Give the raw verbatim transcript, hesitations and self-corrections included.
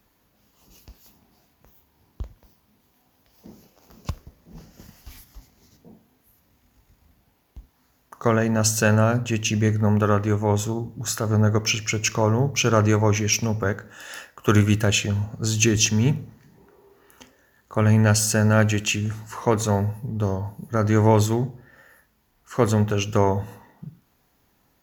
Kolejna scena. Dzieci biegną do radiowozu ustawionego przy przedszkolu. Przy radiowozie Sznupek, który wita się z dziećmi. Kolejna scena. Dzieci wchodzą do radiowozu. Wchodzą też do